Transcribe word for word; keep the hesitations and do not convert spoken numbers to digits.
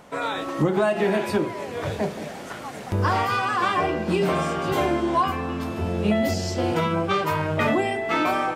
We're glad you're here too. I used to walk in the shade.